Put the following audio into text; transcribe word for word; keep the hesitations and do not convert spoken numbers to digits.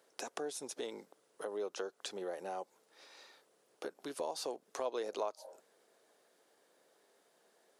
that person's being a real jerk to me right now. But we've also probably had lots...